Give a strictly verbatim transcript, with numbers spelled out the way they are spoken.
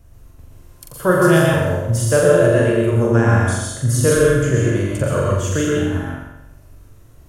For example, instead of editing Google Maps, consider contributing to OpenStreetMap.